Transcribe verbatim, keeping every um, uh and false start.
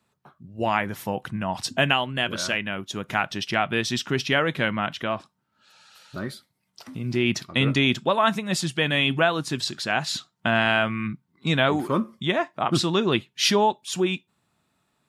why the fuck not? And I'll never yeah. say no to a Cactus Jack versus Chris Jericho match, Garth. Nice. Indeed, I'll indeed. Well, I think this has been a relative success. Um, you know, fun. Yeah, absolutely. Short, sweet,